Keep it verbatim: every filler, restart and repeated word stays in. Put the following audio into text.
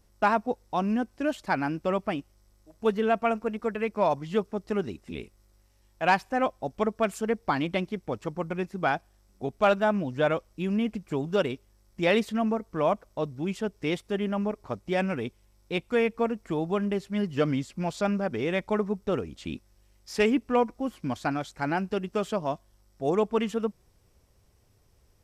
ताहाकु अन्यत्र स्थानांतर पई उपजिल्लापाल निकटरे एक अभियोग पत्र देइथिले। रास्तार अपर पार्श्व पानी टांकी पछपटरे थिबा गोपालगाँ मुजार यूनिट चौदह रे तेयालीस नंबर प्लॉट और दुईश तेस्तरी नंबर खतियान रे एक एकर चौवन डेसिमिल जमी श्मशान भावे रेकर्डभुक्त रही। सही प्लॉट को श्मशान स्थानांतरित सह पौर परिषद